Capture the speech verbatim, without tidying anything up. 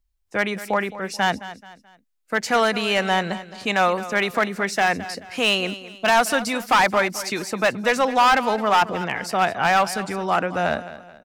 thirty, forty percent fertility, and then, you know, thirty, forty percent pain. But I also do fibroids too. So, but there's a lot of overlap in there. So I, I also do a lot of the